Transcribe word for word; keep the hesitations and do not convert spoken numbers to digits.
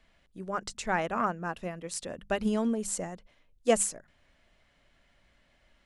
You want to try it on, Matvei understood, but he only said, "Yes, sir."